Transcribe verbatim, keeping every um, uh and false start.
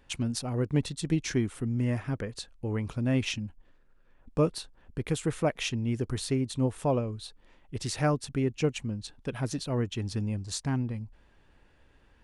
attachments are admitted to be true from mere habit or inclination, but because reflection neither precedes nor follows, it is held to be a judgment that has its origins in the understanding.